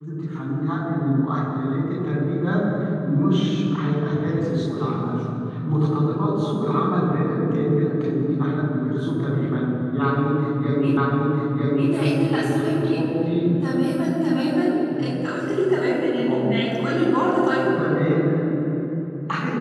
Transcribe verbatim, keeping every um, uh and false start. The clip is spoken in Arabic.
لازم تفهميها إن المؤهل اللي أنتِ بتاخديه ده مش هيبقى جاهز لسوق العمل، متطلبات سوق العمل غير كأن كإننا إحنا بندرسه تمامًا، يعني يعني إيه يعني إيه يعني ده؟ إيه ده؟ لأ ثواني، أنتِ تمامًا، تمامًا! أنت قُلت لي تمامًا يعني نعيد كل البُعد طيب؟ تمامًا.